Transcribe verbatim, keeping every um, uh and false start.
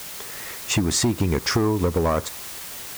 She was seeking a true liberal arts